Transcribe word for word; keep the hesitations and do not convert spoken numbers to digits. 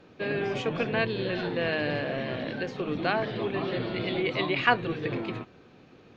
شكرنا للسلطات واللي حضروا الفكره كيف